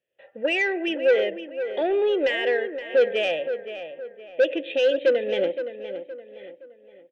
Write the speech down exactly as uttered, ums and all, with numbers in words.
Where we live only matters today. They could change in a minute.